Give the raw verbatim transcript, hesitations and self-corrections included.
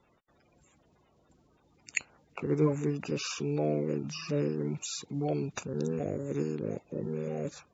Когда выйдет снова Джеймс Бонд, не время умирать.